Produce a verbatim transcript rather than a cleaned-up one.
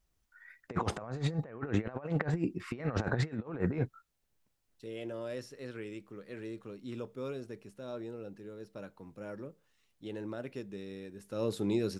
te costaban sesenta euros y ahora valen casi cien, o sea, casi el doble, tío. Sí, no, es, es ridículo, es ridículo. Y lo peor es de que estaba viendo la anterior vez para comprarlo y en el market de, de Estados Unidos